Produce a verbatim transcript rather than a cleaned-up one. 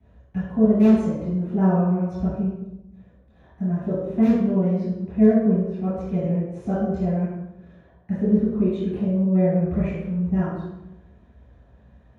I caught an insect in the flower where I was plucking, and I felt the faint noise of a pair of wings rub together in sudden terror as the little creature became aware of a pressure from without.